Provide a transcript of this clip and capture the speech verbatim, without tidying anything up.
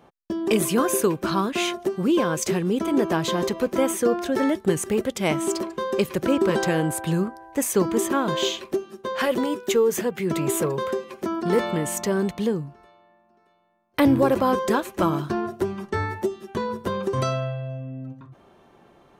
Is your soap harsh? We asked Harmeet and Natasha to put their soap through the litmus paper test. If the paper turns blue, the soap is harsh. Harmeet chose her beauty soap. Litmus turned blue. And what about Dove Bar?